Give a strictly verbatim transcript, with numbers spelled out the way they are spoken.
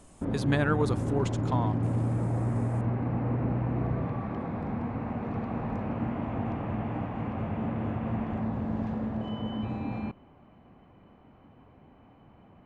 His manner was a forced calm.